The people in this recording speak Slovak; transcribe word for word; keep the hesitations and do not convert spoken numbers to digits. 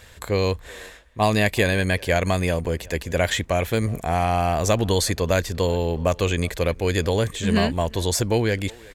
mal nejaký, ja neviem, aký Armani alebo aký taký drahší parfém a zabudol si to dať do batožiny, ktorá pôjde dole, čiže mm-hmm. mal, mal to so sebou, jak